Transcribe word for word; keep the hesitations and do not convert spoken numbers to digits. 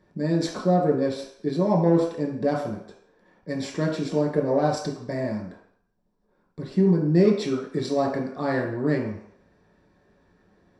Man's cleverness is almost indefinite and stretches like an elastic band. But human nature is like an iron ring.